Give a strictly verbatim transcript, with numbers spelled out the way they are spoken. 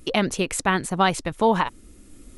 the empty expanse of ice before her.